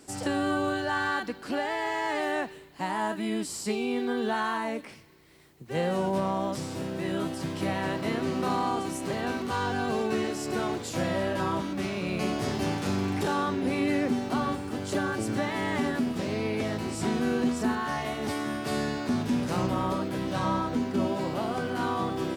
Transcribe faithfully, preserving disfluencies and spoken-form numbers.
Still I declare, have you seen the like? Their walls are built to cannonballs. Their motto is don't tread on me. Come here, Uncle John's band, play into the tide. Come on along and go along.